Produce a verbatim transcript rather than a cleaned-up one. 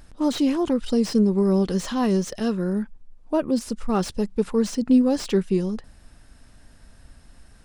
While she held her place in the world as high as ever, what was the prospect before Sydney Westerfield?